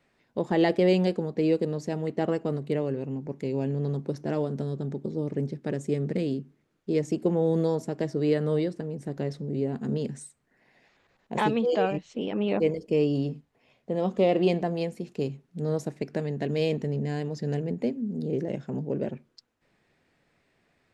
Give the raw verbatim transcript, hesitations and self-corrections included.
Ojalá que venga y como te digo, que no sea muy tarde cuando quiera volver, ¿no? Porque igual uno no puede estar aguantando tampoco esos berrinches para siempre y, y así como uno saca de su vida novios, también saca de su vida amigas. Así que Amistades, sí, amiga. tienes que ir, tenemos que ver bien también si es que no nos afecta mentalmente ni nada emocionalmente y ahí la dejamos volver.